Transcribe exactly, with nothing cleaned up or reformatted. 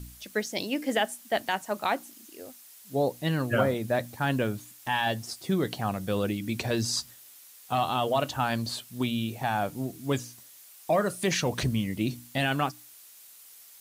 hundred percent you, because that's that that's how God sees you. Well, in a yeah. way, that kind of adds to accountability, because uh, a lot of times we have with artificial community, and I'm not